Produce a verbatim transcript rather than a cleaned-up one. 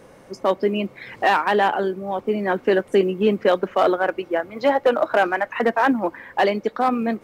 المستوطنين على المواطنين الفلسطينيين في الضفة الغربية. من جهة أخرى ما نتحدث عنه الانتقام من